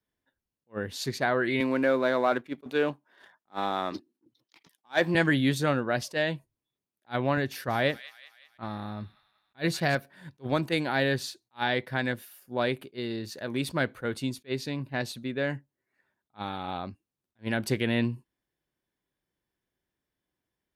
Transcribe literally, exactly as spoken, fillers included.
or six-hour eating window like a lot of people do. Um, I've never used it on a rest day. I wanna try it. Um, I just have the one thing I just I kind of like is at least my protein spacing has to be there. Um, I mean, I'm taking in